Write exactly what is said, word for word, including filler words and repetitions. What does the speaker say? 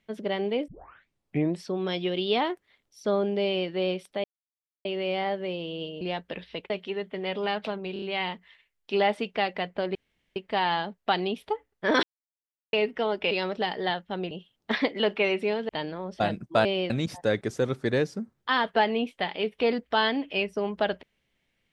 más grandes, en su mayoría, son de, de esta idea de familia perfecta, aquí de tener la familia clásica católica panista, que es como que digamos la, la familia, lo que decimos, ¿no? O sea, Pan- eh, panista, ¿a qué se refiere eso? ah, panista, es que el PAN es un partido